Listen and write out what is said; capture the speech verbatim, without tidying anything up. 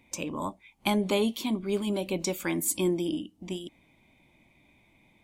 table, and they can really make a difference in the the